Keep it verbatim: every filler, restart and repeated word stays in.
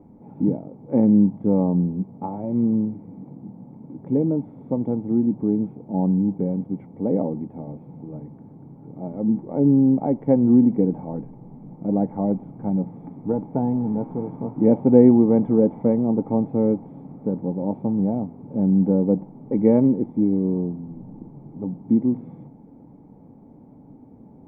Yeah, and um, I'm Clemens sometimes really brings on new bands which play our guitars. Like I'm, I'm, I can really get it hard. I like hard kind of Red Fang and that sort of stuff. Yesterday we went to Red Fang on the concert. That was awesome. Yeah, and uh, but again, if you the Beatles